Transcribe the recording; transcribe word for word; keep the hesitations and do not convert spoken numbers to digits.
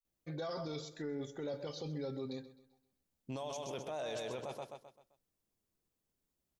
garde ce que, ce que la personne lui a donné. Non, je pourrais pas, je pourrais pas.